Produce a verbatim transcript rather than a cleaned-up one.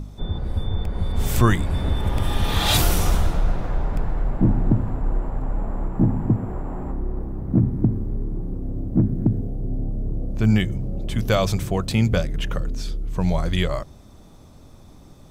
Free. The new two thousand fourteen baggage carts from Y V R.